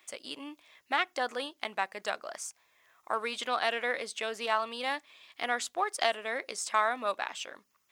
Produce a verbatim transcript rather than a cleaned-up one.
Lisa Eaton, Mac Dudley, and Becca Douglas. Our regional editor is Josie Alameda, and our sports editor is Tara Mobasher.